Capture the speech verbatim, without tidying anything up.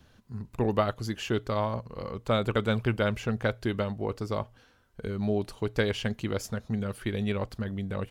próbálkozik, sőt a, a Red Dead Redemption kettőben volt ez a mód, hogy teljesen kivesznek mindenféle nyilat, meg minden, hogy